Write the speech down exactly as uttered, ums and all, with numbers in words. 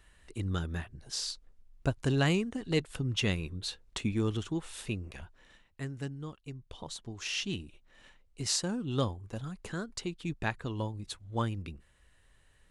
in my madness. But the lane that led from James to your little finger and the not impossible she is so long that I can't take you back along its winding.